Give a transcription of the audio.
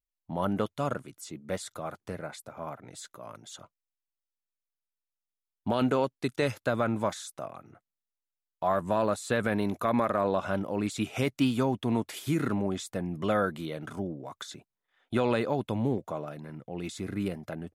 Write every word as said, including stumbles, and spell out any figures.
Mando tarvitsi Beskar terästä haarniskaansa. Mando otti tehtävän vastaan. Arvala Sevenin kamaralla hän olisi heti joutunut hirmuisten blurgien ruuaksi, jollei outo muukalainen olisi rientänyt